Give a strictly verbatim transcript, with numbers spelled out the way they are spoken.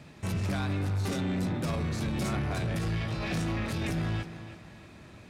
Cats and dogs in the hay.